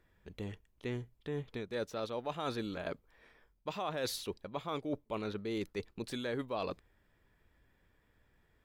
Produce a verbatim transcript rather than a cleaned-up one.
Tiedätkö, se on vähän silleen, vähän hessu ja vähän kuppanen se biitti, mut silleen hyvällä.